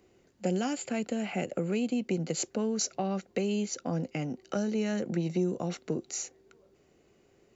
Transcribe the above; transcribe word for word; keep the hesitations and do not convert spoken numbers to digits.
The last title had already been disposed of based on an earlier review of Boots.